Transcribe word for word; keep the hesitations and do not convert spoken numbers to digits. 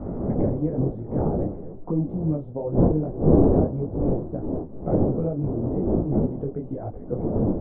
La carriera musicale continua a svolgere l'attività di operista, particolarmente in ambito pediatrico.